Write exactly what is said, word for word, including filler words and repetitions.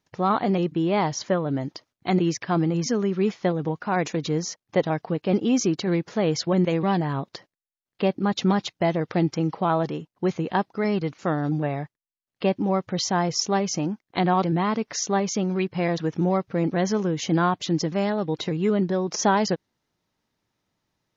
P L A and A B S filament, and these come in easily refillable cartridges that are quick and easy to replace when they run out. Get much much better printing quality with the upgraded firmware. Get more precise slicing and automatic slicing repairs with more print resolution options available to you and build size